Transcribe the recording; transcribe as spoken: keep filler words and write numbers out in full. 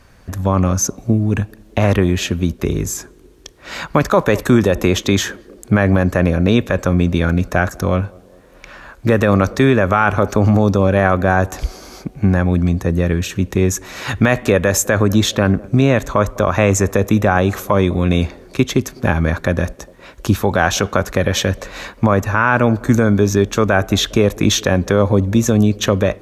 Van az Úr erős vitéz. Majd kap egy küldetést is, megmenteni a népet a midianitáktól. Gedeon a tőle várható módon reagált, nem úgy, mint egy erős vitéz. Megkérdezte, hogy Isten miért hagyta a helyzetet idáig fajulni. Kicsit elmélkedett, kifogásokat keresett, majd három különböző csodát is kért Istentől, hogy bizonyítsa be